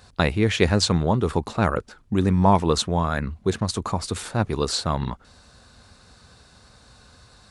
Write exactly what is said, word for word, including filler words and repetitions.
I hear she has some wonderful claret, really marvellous wine, which must have cost a fabulous sum.